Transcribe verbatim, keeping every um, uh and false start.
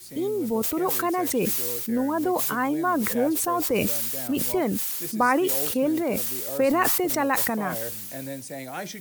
ᱤᱧ ᱵᱚᱛᱚᱨᱚᱜ ᱠᱟᱱᱟ ᱡᱮ ᱱᱚᱶᱟ ᱫᱚ ᱟᱭᱢᱟ ᱜᱷᱟᱹᱞ ᱥᱟᱶᱛᱮ ᱢᱤᱫᱴᱟᱝ ᱵᱟᱹᱲᱤᱡ ᱠᱷᱮᱞ ᱨᱮ ᱯᱮᱨᱟᱜ ᱛᱮ ᱪᱟᱞᱟᱜ ᱠᱟᱱᱟ ᱾